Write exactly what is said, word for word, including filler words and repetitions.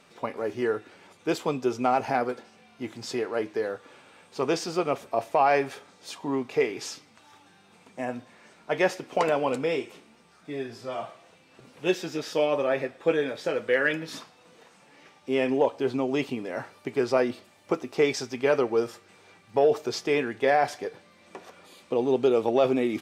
point right here. This one does not have it. You can see it right there. So this is a, a five screw case. And I guess the point I want to make is uh, this is a saw that I had put in a set of bearings. And look, there's no leaking there because I put the cases together with both the standard gasket but a little bit of eleven eighty